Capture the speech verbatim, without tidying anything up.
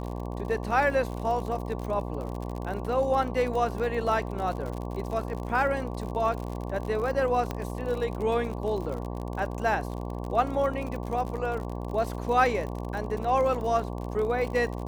to the tireless pulse of the propeller, and though one day was very like another, it was apparent to Buck that the weather was steadily growing colder. At last, one morning the propeller was quiet, and the Narwhal was pervaded